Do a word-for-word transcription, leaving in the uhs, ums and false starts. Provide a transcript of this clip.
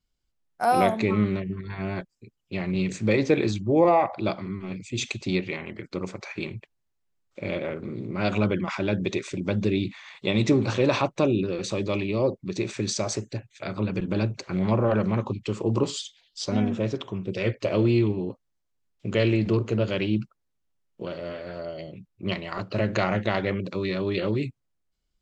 اه لكن ما آه، يعني في بقية الأسبوع لا، ما فيش كتير يعني بيفضلوا فاتحين. آم، أغلب المحلات بتقفل بدري. يعني أنت متخيلة حتى الصيدليات بتقفل الساعة ستة في أغلب البلد. أنا مرة لما أنا كنت في قبرص السنة اللي مم. فاتت كنت تعبت قوي و- وجالي دور كده غريب، و يعني قعدت أرجع رجع جامد قوي قوي قوي.